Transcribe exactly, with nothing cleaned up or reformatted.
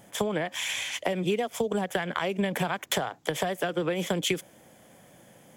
Zone. Ähm, jeder Vogel hat seinen eigenen Charakter. Das heißt also, wenn ich so ein Chief